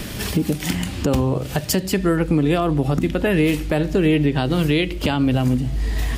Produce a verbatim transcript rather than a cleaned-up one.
ठीक है। तो अच्छे अच्छे प्रोडक्ट मिल गए और बहुत ही पता है रेट, पहले तो रेट दिखा दूँ, रेट क्या मिला मुझे।